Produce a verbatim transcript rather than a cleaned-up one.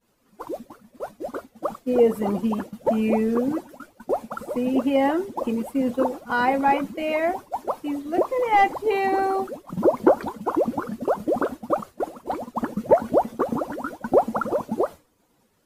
Isn't he cute? See him? Can you see his little eye right there? He's looking at you.